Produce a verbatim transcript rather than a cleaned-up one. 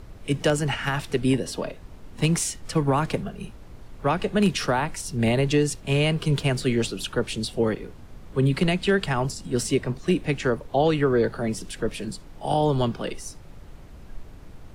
It doesn't have to be this way. Thanks to Rocket Money. Rocket Money tracks, manages, and can cancel your subscriptions for you. When you connect your accounts, you'll see a complete picture of all your recurring subscriptions all in one place.